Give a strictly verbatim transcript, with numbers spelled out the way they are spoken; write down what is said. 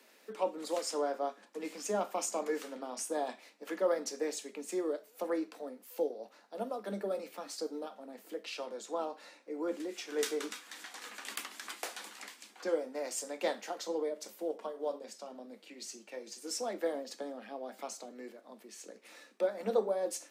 No problems whatsoever, and you can see how fast I'm moving the mouse there. If we go into this, we can see we're at three point four, and I'm not going to go any faster than that when I flick shot as well. It would literally be doing this, and again, tracks all the way up to four point one this time on the Q C K. So there's a slight variance depending on how fast I move it, obviously. But in other words,